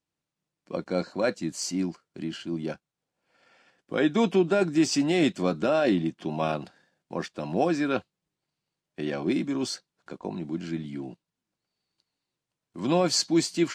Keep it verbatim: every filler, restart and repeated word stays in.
Пока хватит сил, — решил я. Пойду туда, где синеет вода или туман. Может, там озеро, и я выберусь к какому-нибудь жилью. Вновь спустившись